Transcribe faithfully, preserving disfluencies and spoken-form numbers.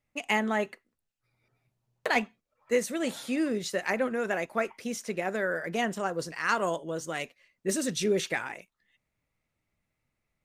and like, but I, it's really huge that I don't know that I quite pieced together again until I was an adult was like, this is a Jewish guy.